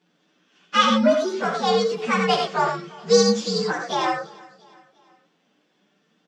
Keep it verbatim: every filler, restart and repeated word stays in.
I am waiting for Kelly to come back from V T Hotel.